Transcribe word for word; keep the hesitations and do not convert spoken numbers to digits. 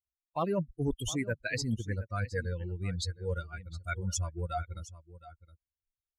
Paljon puhuttu siitä, että esiintyvillä taiteilijoilla on ollut viimeisen vuoden aikana tai runsaan vuoden aikana